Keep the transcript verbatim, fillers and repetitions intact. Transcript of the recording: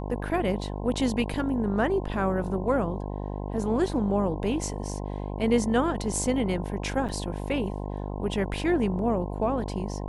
The credit, which is becoming the money power of the world, has little moral basis and is not a synonym for trust or faith, which are purely moral qualities.